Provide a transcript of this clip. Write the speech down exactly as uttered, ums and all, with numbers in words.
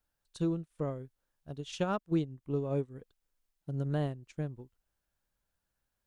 to and fro, and a sharp wind blew over it, and the man trembled.